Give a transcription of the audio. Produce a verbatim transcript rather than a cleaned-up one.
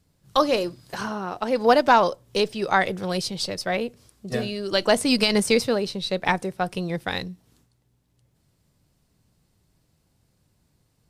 Okay. Uh, okay. What about if you are in relationships, right? Do yeah. you, like, let's say you get in a serious relationship after fucking your friend.